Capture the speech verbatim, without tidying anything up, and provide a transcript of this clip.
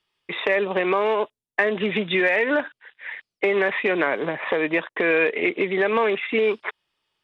échelle vraiment individuelle et nationale. Ça veut dire que, évidemment, ici,